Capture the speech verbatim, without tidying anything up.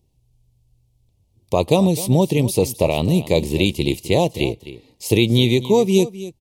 Пока мы смотрим со стороны, как зрители в театре, Средневековье